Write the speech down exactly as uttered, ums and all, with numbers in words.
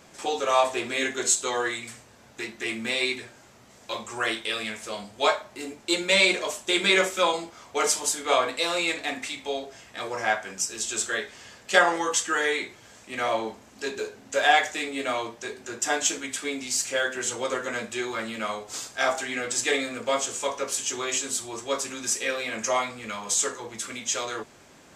pulled it off. They made a good story. They they made a great alien film. What it, it made a, they made a film what it's supposed to be about, an alien and people and what happens. It's just great. Camera works great. You know, the the, the acting. You know, the the tension between these characters and what they're gonna do, and you know, after you know just getting in a bunch of fucked up situations with what to do this alien and drawing you know a circle between each other.